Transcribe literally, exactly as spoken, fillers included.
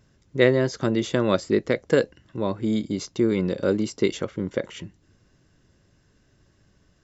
Daniel's condition was detected while he is still in the early stages of infection